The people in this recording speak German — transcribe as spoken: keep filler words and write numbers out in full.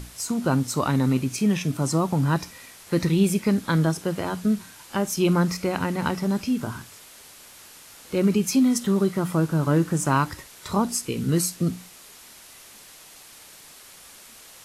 Zugang zu einer medizinischen Versorgung hat, wird Risiken anders bewerten als jemand, der eine Alternative hat. Der Medizinhistoriker Volker Rölke sagt, trotzdem müssten